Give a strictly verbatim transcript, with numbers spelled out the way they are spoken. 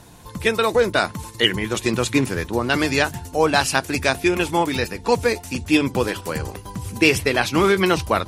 ¿Quién te lo cuenta? El mil doscientos quince de tu onda media o las aplicaciones móviles de COPE y Tiempo de Juego. Desde las nueve menos cuarto